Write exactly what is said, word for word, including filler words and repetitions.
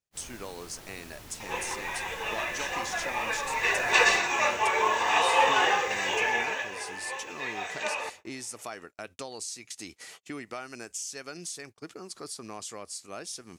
two dollars and ten cents. Right, jockeys charged as is generally the case, is the favourite at one dollar sixty. Huey Bowman at seven. Sam Clipperton's got some nice rides today, seven